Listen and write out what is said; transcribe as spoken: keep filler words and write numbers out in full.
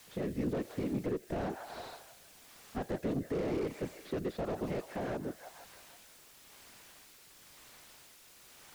tinha vindo aqui me gritar. Até perguntei a ele se tinha deixado algum recado.